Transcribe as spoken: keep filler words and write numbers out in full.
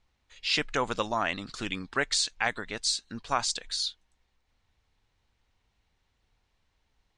Shipped over the line including bricks, aggregates and plastics.